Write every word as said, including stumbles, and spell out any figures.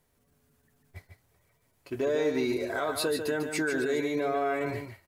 Today the outside temperature is eighty-nine.